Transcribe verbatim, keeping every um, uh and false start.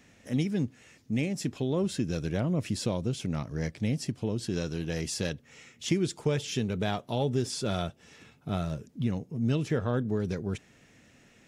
And even Nancy Pelosi the other day, I don't know if you saw this or not, Rick. Nancy Pelosi the other day said she was questioned about all this, uh, uh, you know, military hardware that we're